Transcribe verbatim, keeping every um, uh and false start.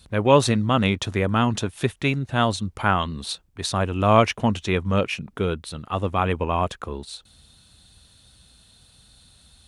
There was in money to the amount of fifteen thousand pounds, beside a large quantity of merchant goods and other valuable articles.